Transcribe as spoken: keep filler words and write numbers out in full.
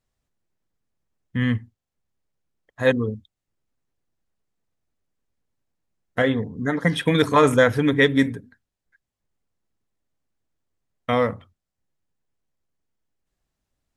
امم. حلو. ايوه، ده ما كانش كوميدي خالص، ده فيلم كئيب جدا. اه.